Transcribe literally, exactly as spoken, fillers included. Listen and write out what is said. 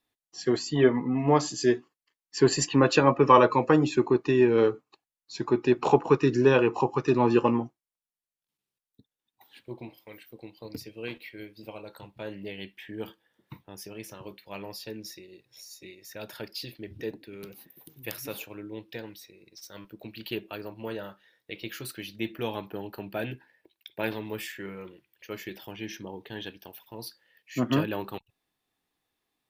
C'est aussi, euh, moi, c'est c'est c'est aussi ce qui m'attire un peu vers la campagne, ce côté, euh, ce côté propreté de l'air et propreté de l'environnement. Je peux comprendre, je peux comprendre. C'est vrai que vivre à la campagne, l'air est pur. Enfin, c'est vrai que c'est un retour à l'ancienne, c'est c'est- c'est attractif, mais peut-être euh, faire ça sur le long terme, c'est c'est un peu compliqué. Par exemple, moi, il y a, un- il y a quelque chose que je déplore un peu en campagne. Par exemple, moi, je suis, euh, tu vois, je suis étranger, je suis marocain et j'habite en France. Je suis déjà Mhm. allé en campagne.